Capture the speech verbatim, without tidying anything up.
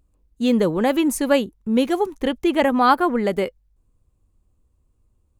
இந்த உணவின் சுவை மிகவும் திருப்திகரமாக உள்ளது